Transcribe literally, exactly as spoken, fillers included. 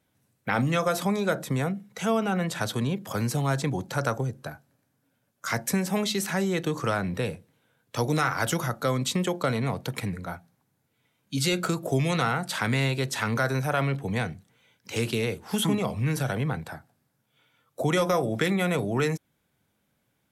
남녀가 성이 같으면 태어나는 자손이 번성하지 못하다고 했다. 같은 성씨 사이에도 그러한데 더구나 아주 가까운 친족 간에는 어떻겠는가. 이제 그 고모나 자매에게 장가든 사람을 보면 대개 후손이 음. 없는 사람이 많다. 고려가 오백 년의 오랜